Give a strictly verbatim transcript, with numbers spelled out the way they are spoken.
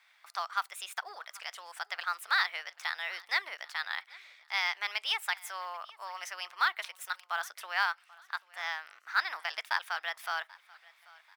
haft det sista ordet skulle jag tro, för att det är väl han som är huvudtränare, utnämnd huvudtränare. Eh, men med det sagt så, och om vi ska gå in på Marcus lite snabbt bara, så tror jag att eh, han är nog väldigt väl förberedd för